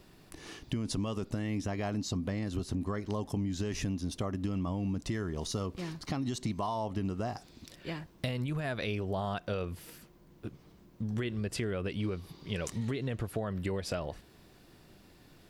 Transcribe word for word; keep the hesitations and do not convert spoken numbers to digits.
doing some other things. I got in some bands with some great local musicians and started doing my own material. So yeah. it's kind of just evolved into that. Yeah. And you have a lot of written material that you have, you know, written and performed yourself.